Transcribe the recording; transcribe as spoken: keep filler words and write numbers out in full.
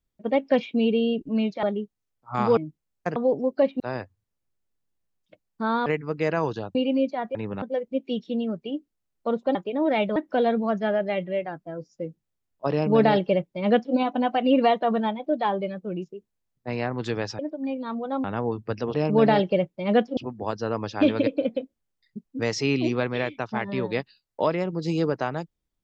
पता है, कश्मीरी मिर्च वाली। हाँ हाँ, वो यार, वो वो कश्मीरी। पता है हाँ, रेड वगैरह हो जाता कश्मीरी मिर्च आती नहीं है, बना। मतलब इतनी तीखी नहीं होती। और उसका आती है ना, वो रेड कलर बहुत ज्यादा रेड रेड आता है उससे। और यार वो मैंने, डाल के रखते हैं। अगर तुम्हें अपना पनीर वैसा बनाना है तो डाल देना थोड़ी सी। नहीं यार मुझे वैसा ना तुमने एक नाम बोला, ना वो मतलब यार वो मैंने डाल के रखते हैं अगर वो बहुत ज्यादा मसाले वगैरह, तुम। वैसे ही लीवर मेरा इतना फैटी हो गया हाँ। है। और यार मुझे ये बताना,